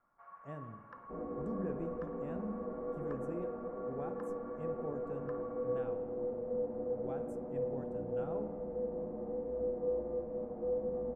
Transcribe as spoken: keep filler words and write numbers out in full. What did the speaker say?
N. W I N qui veut dire What's important now? What's important now?